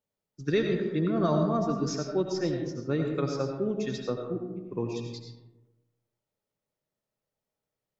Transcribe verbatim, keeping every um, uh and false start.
С древних времен алмазы высоко ценятся за их красоту, чистоту и прочность.